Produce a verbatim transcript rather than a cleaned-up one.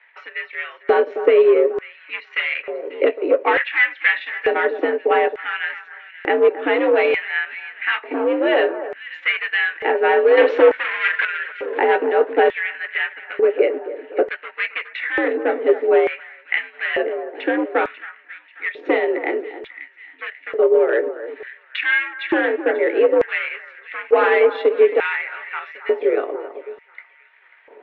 of Israel, thus say you, you say, if our transgressions and our sins lie upon us, and we pine away in them, how can we live? Say to them, as I live, so the Lord goes, I have no pleasure in the death of the wicked, but that the wicked turn from his way and live. Turn from your sin and live for the Lord. Turn, turn from your evil ways, for why should you die, O house of Israel?